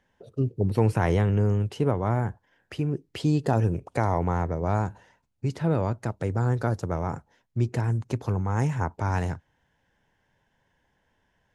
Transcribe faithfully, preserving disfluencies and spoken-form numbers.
คือผมสงสัยอย่างหนึ่งที่แบบว่าพี่พี่กล่าวถึงกล่าวมาแบบว่าเฮ้ยถ้าแบบว่ากลับไปบ้านก็อาจจะแบบว่ามีการเก็บผลไม้หาปลาเลยครับ